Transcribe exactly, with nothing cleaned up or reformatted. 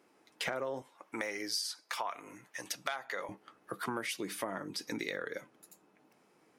Cattle, maize, cotton, and tobacco are commercially farmed in the area.